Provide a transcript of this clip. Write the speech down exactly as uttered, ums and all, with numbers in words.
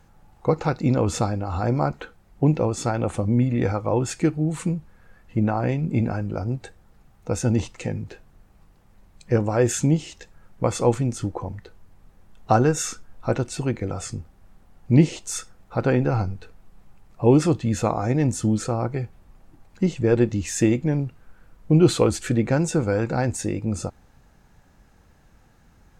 Gott hat ihn aus seiner Heimat und aus seiner Familie herausgerufen, hinein in ein Land, das er nicht kennt. Er weiß nicht, was auf ihn zukommt. Alles hat er zurückgelassen. Nichts hat er in der Hand, außer dieser einen Zusage: Ich werde dich segnen und du sollst für die ganze Welt ein Segen sein.